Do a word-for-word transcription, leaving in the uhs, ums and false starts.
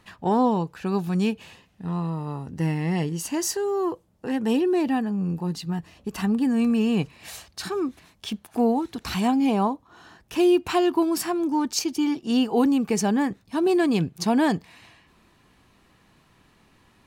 어, 그러고 보니, 어, 네. 이 세수에 매일매일 하는 거지만, 이 담긴 의미 참 깊고 또 다양해요. 케이 팔공삼구칠일이오님께서는, 현민우님, 저는